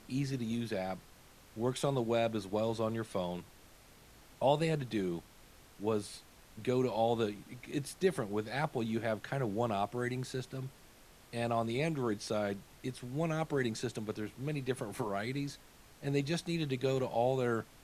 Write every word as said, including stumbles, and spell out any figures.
easy to use app, works on the web as well as on your phone. All they had to do was go to all the, it's different. With Apple, you have kind of one operating system. And on the Android side, it's one operating system, but there's many different varieties. And they just needed to go to all their